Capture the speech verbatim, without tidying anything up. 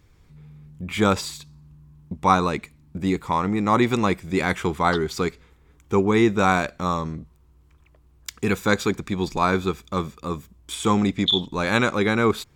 just by like the economy, not even like the actual virus, like the way that um it affects like the people's lives of of, of so many people. Like I know like I know